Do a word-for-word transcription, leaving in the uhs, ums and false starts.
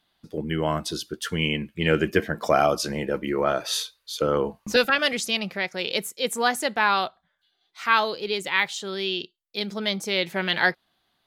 nuances between, you know, the different clouds in A W S. So, so if I'm understanding correctly, it's it's less about how it is actually implemented from an